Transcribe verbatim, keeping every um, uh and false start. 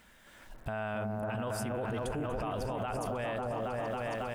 Um, and obviously what they talk about as well, that's where, where, where